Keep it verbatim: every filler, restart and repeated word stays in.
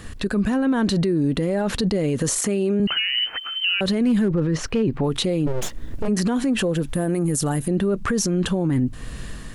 To compel a man to do, day after day, the same without any hope of escape or change means nothing short of turning his life into a prison torment.